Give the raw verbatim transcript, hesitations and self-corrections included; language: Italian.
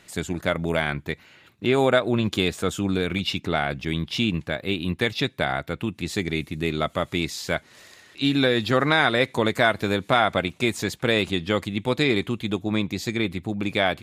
sul carburante. E ora un'inchiesta sul riciclaggio, incinta e intercettata tutti i segreti della papessa. Il Giornale, ecco le carte del Papa, ricchezze, sprechi e giochi di potere, tutti i documenti segreti pubblicati